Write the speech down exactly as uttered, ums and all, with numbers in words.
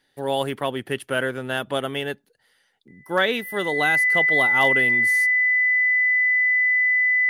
overall, he probably pitched better than that. But, I mean, it Gray, for the last couple of outings,